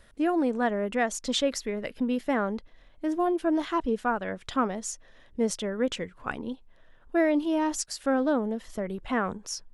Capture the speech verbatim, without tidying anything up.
The only letter addressed to Shakespeare that can be found is one from the happy father of Thomas, Mister Richard Quiney, wherein he asks for a loan of thirty pounds.